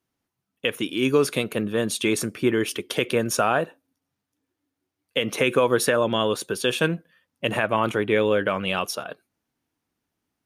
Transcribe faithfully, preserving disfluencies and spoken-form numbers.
if the Eagles can convince Jason Peters to kick inside and take over Seumalo's position and have Andre Dillard on the outside.